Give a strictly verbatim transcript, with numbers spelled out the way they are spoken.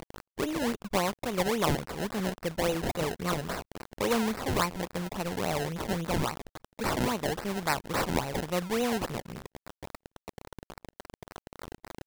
When you eat broth a little larger than if the bay stayed normal, but when the fat has been cut away and trimmed off, the slice is about the size of a boar's mitten.